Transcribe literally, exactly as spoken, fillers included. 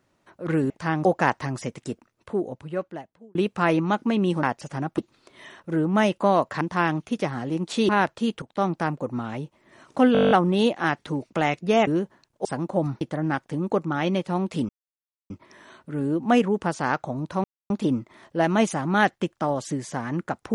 หรือทางโอกาสทางเศรษฐกิจผู้อพยพและผู้ลี้ภัยมักไม่มีโอกาสสถานปิดหรือไม่ก็ขันทางที่จะหาเลี้ยงชีพที่ถูกต้องตามกฎหมายคนเหล่านี้อาจถูกแปลกแยกหรือสังคมตระหนักถึงกฎหมายในท้องถิ่นหรือไม่รู้ภาษาของท้องถิ่นและไม่สามารถติดต่อสื่อสารกับผู้